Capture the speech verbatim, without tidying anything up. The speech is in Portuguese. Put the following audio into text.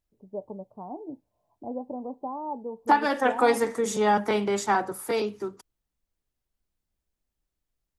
se quiser comer carne, mas é frango assado. Frango Sabe outra assado, coisa que o Jean tem deixado feito?